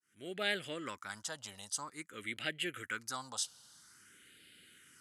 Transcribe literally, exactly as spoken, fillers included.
mobile हो लोकांच्या जिणेचो एक अविभाज्य घटक जावन बसला